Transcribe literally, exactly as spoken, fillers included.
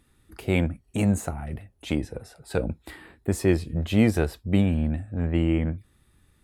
came inside Jesus. So this is Jesus being the